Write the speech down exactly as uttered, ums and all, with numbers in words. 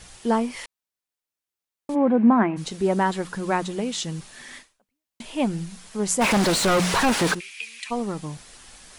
life. A ordered mind should be a matter of congratulation. To him, for a second or so, perfectly intolerable.